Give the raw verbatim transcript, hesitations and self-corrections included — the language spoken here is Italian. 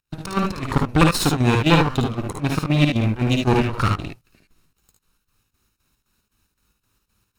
Nathan è complesso ed è rilevato da alcune famiglie di imprenditori locali.